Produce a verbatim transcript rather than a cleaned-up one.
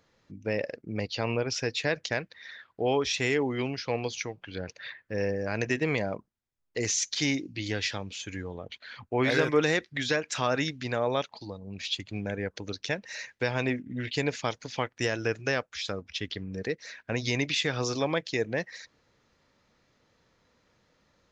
ve mekanları seçerken o şeye uyulmuş olması çok güzel. Ee, hani dedim ya, eski bir yaşam sürüyorlar. O yüzden Evet. böyle hep güzel tarihi binalar kullanılmış çekimler yapılırken ve hani ülkenin farklı farklı yerlerinde yapmışlar bu çekimleri. Hani yeni bir şey hazırlamak yerine